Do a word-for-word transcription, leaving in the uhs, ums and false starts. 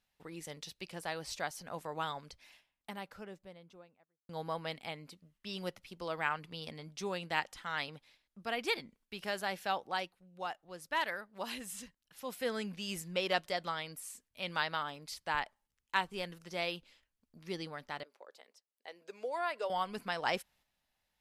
reason, just because I was stressed and overwhelmed, and I could have been enjoying every single moment and being with the people around me and enjoying that time. But I didn't, because I felt like what was better was fulfilling these made up deadlines in my mind that at the end of the day really weren't that important. And the more I go on with my life,